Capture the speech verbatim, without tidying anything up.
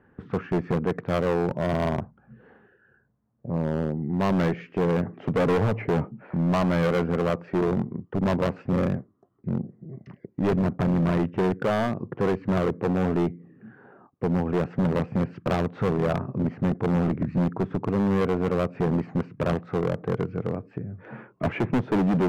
stošesťdesiat hektárov a máme ešte, sú to rohačia, máme rezerváciu, tu má vlastne jedna pani majiteľka, ktorej sme ale pomohli, pomohli a sme vlastne správcovia, my sme pomohli k vzniku súkromnej rezervácie, my sme správcovia tej rezervácie. A všechno sa ide do